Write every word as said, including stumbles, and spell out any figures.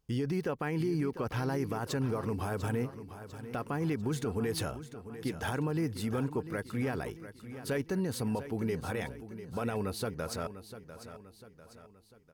यदि तपाईले यो कथालाई वाचन गर्नुभयो भने तपाईले बुझ्नुहुनेछ कि धर्मले जीवनको प्रक्रियालाई चैतन्यसम्म पुग्ने भर्याङ बनाउन सक्दछ।